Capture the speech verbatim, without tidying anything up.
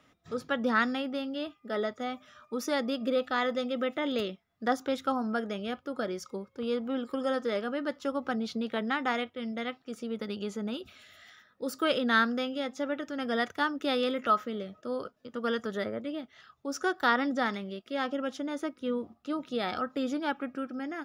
उस पर ध्यान नहीं देंगे, गलत है। उसे अधिक गृह कार्य देंगे, बेटा ले दस पेज का होमवर्क देंगे, अब तू कर इसको, तो ये भी बिल्कुल गलत हो जाएगा। भाई बच्चों को पनिश नहीं करना, डायरेक्ट इनडायरेक्ट किसी भी तरीके से नहीं। उसको इनाम देंगे, अच्छा बेटा तूने गलत काम किया, ये ले टॉफ़ी ले, तो ये तो गलत हो जाएगा, ठीक है। उसका कारण जानेंगे कि आखिर बच्चों ने ऐसा क्यों क्यों किया है। और टीचिंग एप्टीट्यूड में ना